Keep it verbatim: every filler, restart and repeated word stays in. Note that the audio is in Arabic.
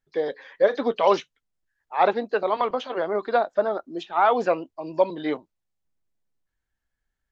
يا ريت كنت عشب. عارف انت، طالما البشر بيعملوا كده فانا مش عاوز أن- انضم ليهم.